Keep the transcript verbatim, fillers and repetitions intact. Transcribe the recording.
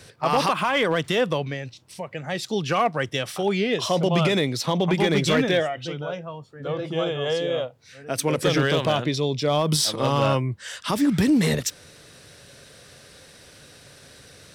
How about uh, the hire right there, though, man? Fucking high school job right there. Four years. Humble beginnings. Humble, humble beginnings, beginnings right there, actually. Big lighthouse right no there. Big lighthouse, yeah, yeah. yeah. Right That's one of Frederick Poppy's old jobs. Um, how have you been, man? It's